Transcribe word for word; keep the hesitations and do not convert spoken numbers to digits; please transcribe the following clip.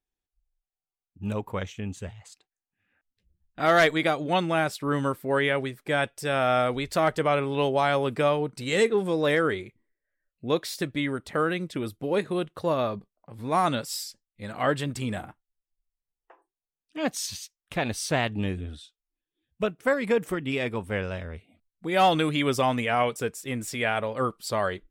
No questions asked. All right, we got one last rumor for you. We've got, uh, we talked about it a little while ago. Diego Valeri looks to be returning to his boyhood club of Lanús in Argentina. That's kind of sad news, but very good for Diego Valeri. We all knew he was on the outs. It's in Seattle, or sorry,